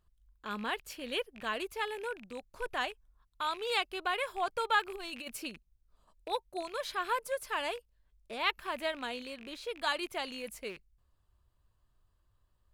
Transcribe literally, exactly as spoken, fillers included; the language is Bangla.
আমার ছেলের গাড়ি চালানোর দক্ষতায় আমি একেবারে হতবাক হয়ে গেছি! ও কোনও সাহায্য ছাড়াই এক হাজার মাইলের বেশি গাড়ি চালিয়েছে!